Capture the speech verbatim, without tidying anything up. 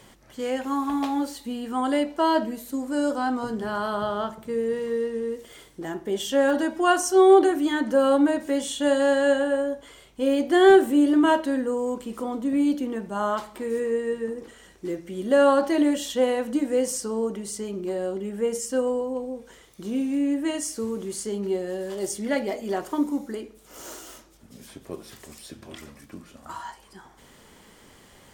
Pierrant, suivant les pas du souverain monarque, d'un pêcheur de poissons devient d'homme pêcheur, et d'un vil matelot qui conduit une barque, le pilote est le chef du vaisseau du Seigneur, du vaisseau, du vaisseau du Seigneur. Et celui-là, il a, il a trente couplets. C'est pas, c'est pas, c'est pas jeune du tout, ça. Ah,